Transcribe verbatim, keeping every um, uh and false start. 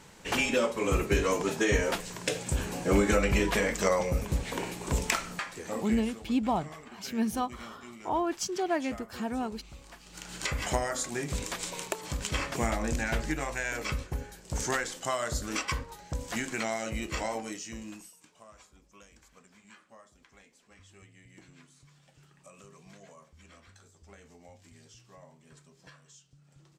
Heat up a little bit over there, and we're gonna get that going. 오늘 비번 하시면서 어 친절하게도 가루하고. Parsley. Finally, now if you don't have fresh parsley, you can all you always use parsley flakes. But if you use parsley flakes, make sure you use a little more, you know, because the flavor won't be as strong as the fresh